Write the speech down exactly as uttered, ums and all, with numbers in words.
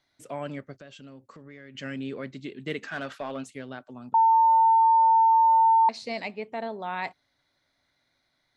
on your professional career journey, or did you did it kind of fall into your lap along the question? I get that a lot.